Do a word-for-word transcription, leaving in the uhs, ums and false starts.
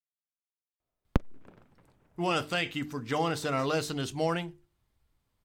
We want to thank you for joining us in our lesson this morning.